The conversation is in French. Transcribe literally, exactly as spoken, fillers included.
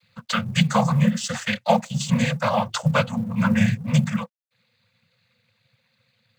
Toute bicornue se fait enquiquiner par un troubadour nommé Niclot.